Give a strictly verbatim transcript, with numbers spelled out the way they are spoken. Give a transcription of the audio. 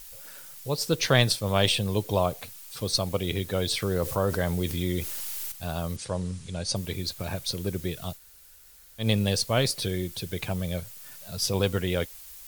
What's the transformation look like for somebody who goes through a program with you, um, from, you know, somebody who's perhaps a little bit un- and in their space to, to becoming a, a celebrity?